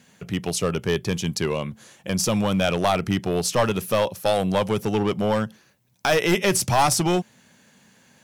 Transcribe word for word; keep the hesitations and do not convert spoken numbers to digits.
people started to pay attention to him, and someone that a lot of people started to fall, fall in love with a little bit more. I, it's possible.